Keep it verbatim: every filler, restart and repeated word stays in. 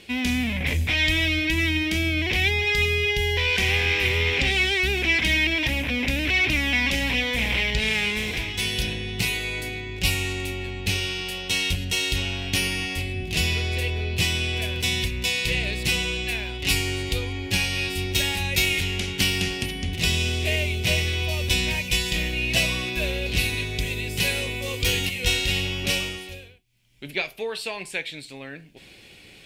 We've got four song sections to learn.